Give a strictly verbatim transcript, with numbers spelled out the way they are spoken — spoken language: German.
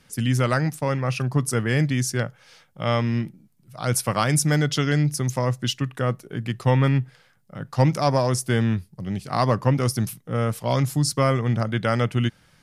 Die Lisa Lang vorhin mal schon kurz erwähnt, die ist ja ähm, als Vereinsmanagerin zum VfB Stuttgart äh, gekommen, äh, kommt aber aus dem, oder nicht aber, kommt aus dem äh, Frauenfußball und hatte da natürlich